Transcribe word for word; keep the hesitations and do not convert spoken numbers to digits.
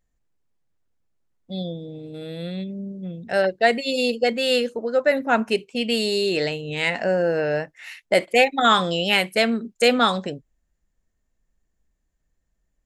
อืมเออก็ดีก็ดีคก็เป็นความคิดที่ดีอะไรเงี้ยเออแต่เจ๊มองอย่างงี้ไงเจ๊เจ๊มองถึง